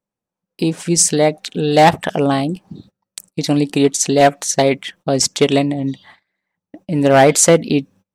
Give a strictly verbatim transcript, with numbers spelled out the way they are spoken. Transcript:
If we select left align, it only creates left side a straight line, and in the right side it